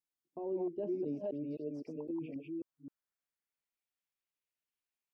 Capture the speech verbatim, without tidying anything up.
Follow your destiny to its conclusion.